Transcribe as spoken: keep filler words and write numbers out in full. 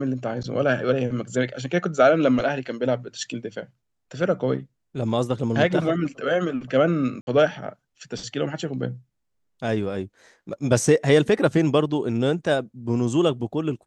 من اللي انت عايزه، ولا ولا يهمك الزمالك. عشان كده كنت زعلان لما الاهلي كان بيلعب بتشكيل دفاع. انت فرقه قويه، لما قصدك لما هاجم المنتخب واعمل واعمل كمان فضايح في التشكيله ومحدش ياخد باله. ايوه ايوه ب- بس هي الفكره فين برضو، ان انت بنزولك بكل